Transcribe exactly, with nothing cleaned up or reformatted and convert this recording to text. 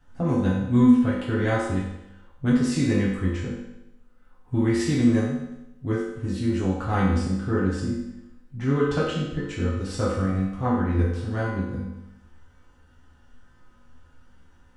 Some of them, moved by curiosity, went to see the new preacher, who, receiving them with his usual kindness and courtesy, drew a touching picture of the suffering and poverty that surrounded them.